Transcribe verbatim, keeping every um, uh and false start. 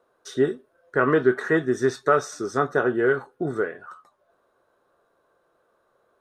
permet de créer des espaces intérieurs ouverts.